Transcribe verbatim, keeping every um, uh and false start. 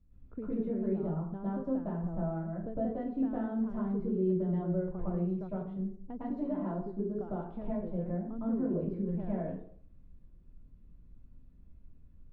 Creature hurried off, not so fast, however, but that she found time to leave a number of parting instructions as to the house with the Scotch caretaker on her way to her carriage.